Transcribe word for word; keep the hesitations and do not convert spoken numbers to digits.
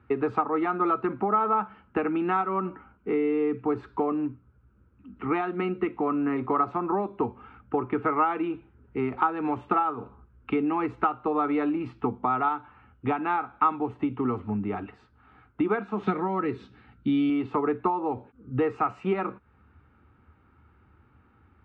eh, desarrollando la temporada, terminaron eh, pues con realmente con el corazón roto, porque Ferrari eh, ha demostrado que no está todavía listo para ganar ambos títulos mundiales. Diversos errores y sobre todo desaciertos